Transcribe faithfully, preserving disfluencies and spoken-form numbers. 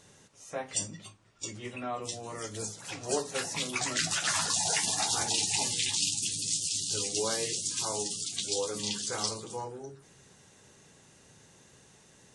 Second, we give now the water this vortex movement, and you see the way how water moves out of the bubble.